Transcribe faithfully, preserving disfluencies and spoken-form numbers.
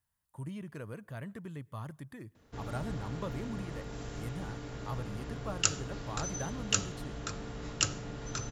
குடியிருக்கிறவர் current பில்லை பார்த்துட்டு அவரால நம்பவே முடியல. ஏன்னா அவர் எதிர்பார்த்ததுல பாதிதான் வந்துருந்துச்சு.